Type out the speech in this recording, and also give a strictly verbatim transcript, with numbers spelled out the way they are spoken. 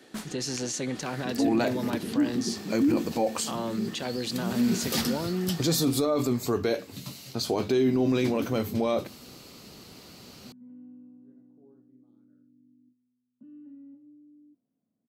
This is the second time I had to be one of my friends. Open up the box. Um, Chivers nine six one. I just observe them for a bit. That's what I do normally when I come home from work.